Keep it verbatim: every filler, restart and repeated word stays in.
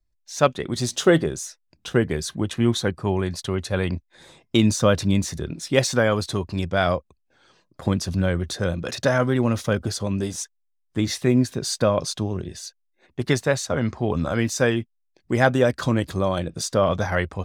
subject, which is triggers, triggers, which we also call in storytelling inciting incidents. Yesterday, I was talking about points of no return, but today I really want to focus on these, these things that start stories because they're so important. I mean, so we had the iconic line at the start of the Harry Potter